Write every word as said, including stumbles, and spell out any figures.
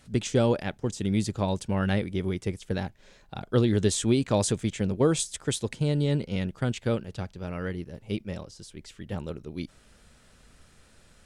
Big show at Port City Music Hall tomorrow night. We gave away tickets for that uh, earlier this week. Also featuring The Worst, Crystal Canyon, and Crunch Coat. And I talked about already that Hate Mail is this week's free download of the week.